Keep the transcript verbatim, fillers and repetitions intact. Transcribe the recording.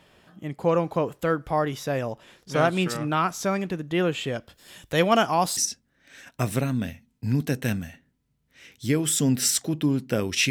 in quote-unquote third-party sale. So That's that means true. Not selling it to the dealership. They want to also... Avrame, nu te teme. Eu sunt scutul tău și